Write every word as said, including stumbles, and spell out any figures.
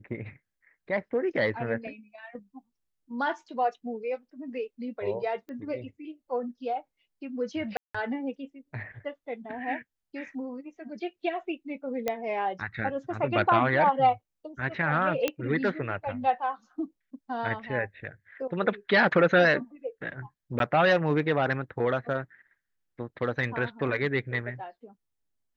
कि क्या स्टोरी क्या है इसमें अरे वैसे? नहीं नहीं यार, मस्ट वॉच मूवी, अब तुम्हें देखनी पड़ेगी आज, तो तुम्हें ओके। इसीलिए फोन किया है कि मुझे बताना है, किसी से डिस्कस करना है कि उस मूवी से मुझे क्या सीखने को मिला है आज, अच्छा और उसका हाँ तो सेकंड पार्ट बताओ भी यार। आ रहा है, तो उससे अच्छा हाँ, पहले एक वही तो रिवीजन भी सुना था। करना था। हाँ अच्छा हाँ। अच्छा। तो तो मतलब वही, क्या थोड़ा सा तो तुम भी अ, देखना। बताओ यार मूवी के बारे में थोड़ा सा, तो थोड़ा सा हाँ इंटरेस्ट तो हाँ लगे देखने बिल्कुल में। बताती हूँ।